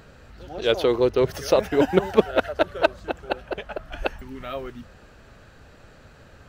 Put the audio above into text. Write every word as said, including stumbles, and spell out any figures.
Je hebt zo'n groot hoofd, dat staat er gewoon op. Ja, gaat ook super. Jeroen Houwer die